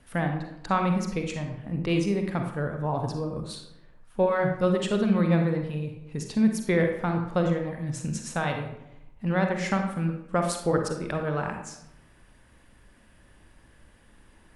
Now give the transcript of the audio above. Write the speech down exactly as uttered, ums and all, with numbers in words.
Friend, Tommy his patron, and Daisy the comforter of all his woes. For, though the children were younger than he, his timid spirit found pleasure in their innocent society, and rather shrunk from the rough sports of the elder lads.